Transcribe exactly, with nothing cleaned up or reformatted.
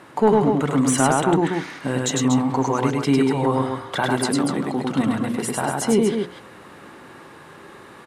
U prvom satu ćemo govoriti o tradicionalnoj kulturnoj manifestaciji